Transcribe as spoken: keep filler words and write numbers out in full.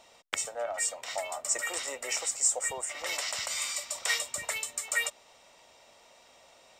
Hein, si on prend, c'est plus des, des choses qui se sont faites au feeling.